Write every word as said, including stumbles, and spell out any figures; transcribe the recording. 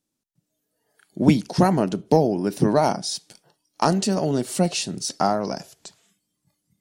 We crammer the bowl with a rasp until only fractions are left.